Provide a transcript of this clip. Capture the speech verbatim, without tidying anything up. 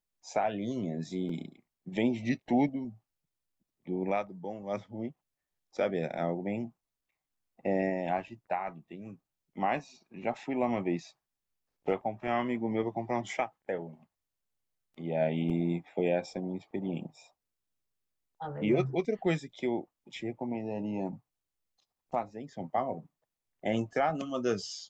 salinhas e vende de tudo, do lado bom, do lado ruim, sabe? É algo bem é, agitado. Tem, mas já fui lá uma vez. Fui acompanhar um amigo meu pra comprar um chapéu. E aí foi essa a minha experiência. Ah, e o- outra coisa que eu te recomendaria fazer em São Paulo é entrar numa das